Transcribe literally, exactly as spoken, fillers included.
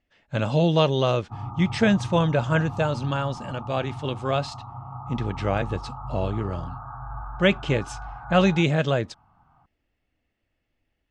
and a whole lot of love, you transformed one hundred thousand miles and a body full of rust into a drive that's all your own. Brake kits, L E D headlights,